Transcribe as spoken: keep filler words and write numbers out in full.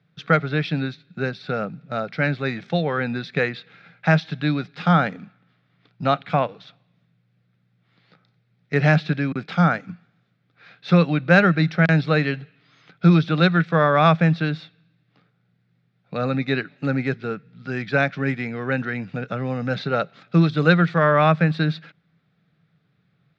This preposition that's, that's uh, uh, translated for in this case has to do with time, not cause. It has to do with time. So it would better be translated, who was delivered for our offenses. Well, let me get it. Let me get the, the exact reading or rendering. I don't want to mess it up. Who was delivered for our offenses,